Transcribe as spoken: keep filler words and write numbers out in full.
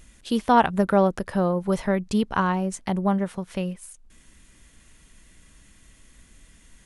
He thought of the girl at the cove with her deep eyes and wonderful face.